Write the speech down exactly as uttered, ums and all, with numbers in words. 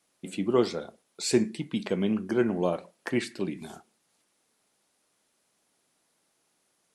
Fina i fibrosa, sent típicament granular, cristal·lina.